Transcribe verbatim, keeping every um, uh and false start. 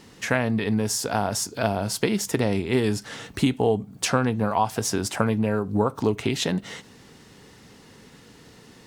trend in this uh, uh, space today is people turning their offices, turning their work location